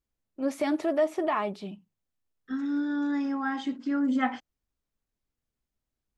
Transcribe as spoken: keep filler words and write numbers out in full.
no centro da cidade. Ah, eu acho que eu já.